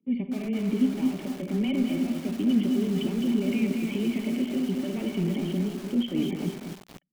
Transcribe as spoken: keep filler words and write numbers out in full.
Sakaraid on digitaalsed, aga merused vastab inimese kujumislangusele erinevate silisageduse ja kõrvalise müra suunatlusvõimega.